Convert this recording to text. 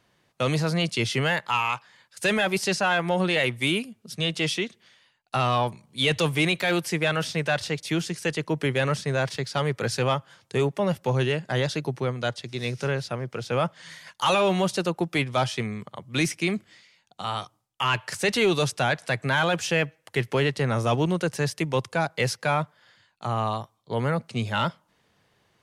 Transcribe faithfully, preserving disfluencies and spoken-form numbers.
Veľmi sa z nej tešíme a chceme, aby ste sa mohli aj vy z nej tešiť. Uh, je to vynikajúci vianočný darček, či už si chcete kúpiť vianočný darček sami pre seba, to je úplne v pohode a ja si kupujem darčeky niektoré sami pre seba, alebo môžete to kúpiť vašim blízkym. Uh, ak chcete ju dostať, tak najlepšie, keď pôjdete na zabudnutecesty bodka es ká uh, lomeno kniha